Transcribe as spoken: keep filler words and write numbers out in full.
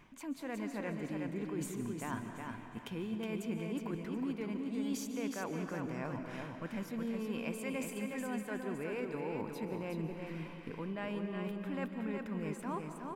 창출하는 사람들이 늘고 있습니다. 개인의 재능이 곧 도움이 되는 이 시대가 온 건데요. 뭐 단순히 에스엔에스 인플루언서들 외에도 최근엔 온라인 플랫폼을 통해서